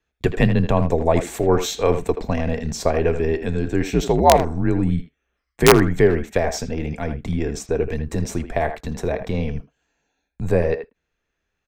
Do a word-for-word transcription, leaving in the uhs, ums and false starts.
dependent on the life force of the planet inside of it. And there's just a lot of really very, very fascinating ideas that have been densely packed into that game that